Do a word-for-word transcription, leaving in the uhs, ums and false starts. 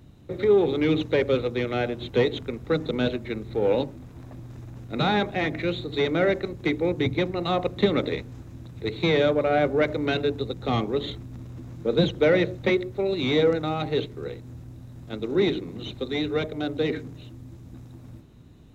A few of the newspapers of the United States can print the message in full, and I am anxious that the American people be given an opportunity to hear what I have recommended to the Congress for this very fateful year in our history, and the reasons for these recommendations.